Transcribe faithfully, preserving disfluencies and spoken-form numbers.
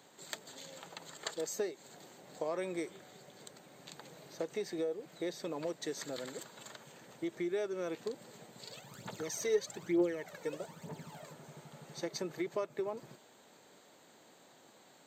SI పారంగి Satish గారు case నమోదు చేసినారండి. ఈ ఫిర్యాదు మేరకు ఎస్సీ ఎస్టీ పిఓ యాక్ట్ కింద సెక్షన్ త్రీ ఫార్టీ వన్